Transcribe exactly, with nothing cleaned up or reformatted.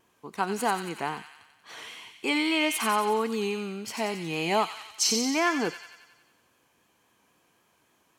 감사합니다. 일일사오 님 사연이에요. 진량읍.